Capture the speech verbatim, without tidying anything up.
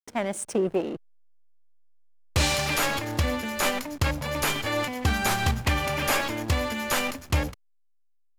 Tennis T V.